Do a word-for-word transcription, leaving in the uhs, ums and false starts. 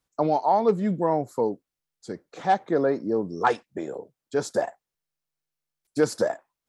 I want all of you grown folk to calculate your light bill. Just that. Just that.